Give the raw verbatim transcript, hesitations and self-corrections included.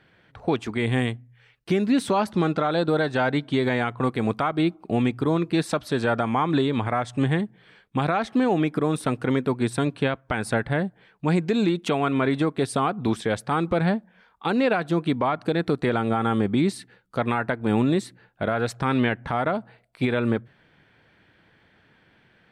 हो चुके हैं। केंद्रीय स्वास्थ्य मंत्रालय द्वारा जारी किए गए आंकड़ों के मुताबिक ओमिक्रॉन के सबसे ज़्यादा मामले महाराष्ट्र में हैं। महाराष्ट्र में ओमिक्रॉन संक्रमितों की संख्या पैंसठ है। वहीं दिल्ली चौवन मरीजों के साथ दूसरे स्थान पर है। अन्य राज्यों की बात करें तो तेलंगाना में बीस, कर्नाटक में उन्नीस, राजस्थान में अट्ठारह, केरल में